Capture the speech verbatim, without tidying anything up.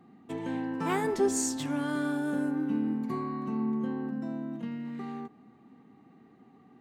and a strum.